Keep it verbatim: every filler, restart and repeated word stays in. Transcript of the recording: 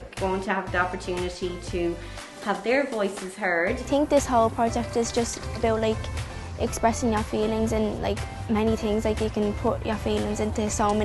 going to have the opportunity to have their voices heard. I think this whole project is just about like expressing your feelings and like many things, like you can put your feelings into so many